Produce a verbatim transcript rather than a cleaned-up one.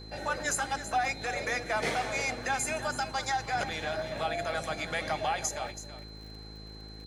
Umpannya sangat baik dari Beckham, tapi Da Silva tampaknya agak beda. Kembali kita lihat lagi Beckham baik sekali.